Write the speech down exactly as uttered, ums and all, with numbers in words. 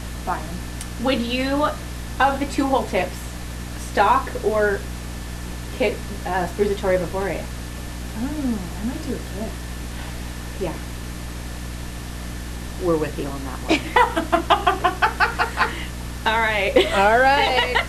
fine. Would you, of the two hole tips, stock or kit uh, Spruzzatori Vapore? Oh, I might do a kit. Yeah. We're with you on that one. All right. All right.